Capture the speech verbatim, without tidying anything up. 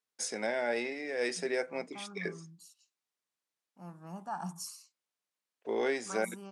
né, aí aí seria com uma tristeza. Exatamente. É verdade. Pois é. Mas e